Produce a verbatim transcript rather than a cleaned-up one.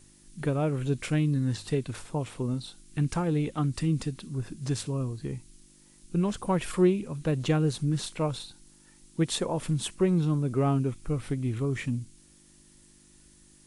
got out of the train in a state of thoughtfulness, entirely untainted with disloyalty, but not quite free of that jealous mistrust which so often springs on the ground of perfect devotion.